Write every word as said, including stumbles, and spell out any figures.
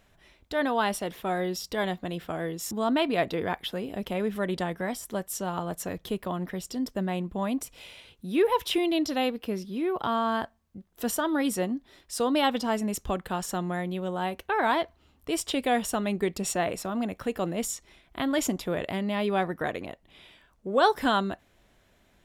Don't know why I said foes. Don't have many foes. Well, maybe I do, actually. Okay, we've already digressed. Let's uh, let's uh, kick on, Kristen, to the main point. You have tuned in today because you are, for some reason, saw me advertising this podcast somewhere and you were like, all right, this chick has something good to say, so I'm going to click on this and listen to it, and now you are regretting it. Welcome